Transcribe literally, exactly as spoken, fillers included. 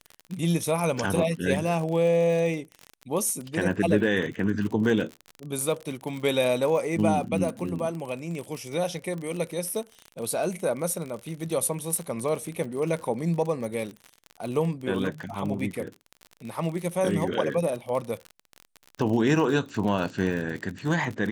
دي اللي بصراحة لما كانت طلعت يا لهوي، بص الدنيا كانت اتقلبت. البدايه، كانت القنبله. بالظبط القنبله، اللي هو ايه م- بقى، بدأ م- كله بقى م. المغنيين يخشوا زي، عشان كده بيقول لك يا اسطى، لو سألت مثلا في فيديو عصام صاصا كان ظاهر فيه، كان بيقول لك هو مين بابا المجال، قال لهم قال بيقول لهم لك حمو حمو بيكا. بيكا. ان حمو بيكا فعلا هو ايوه اللي ايوه. بدأ الحوار ده. طب وايه رايك في, ما في كان في واحد